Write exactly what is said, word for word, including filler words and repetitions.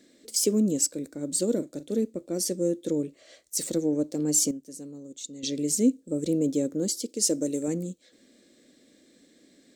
Всего несколько обзоров, которые показывают роль цифрового томосинтеза молочной железы во время диагностики заболеваний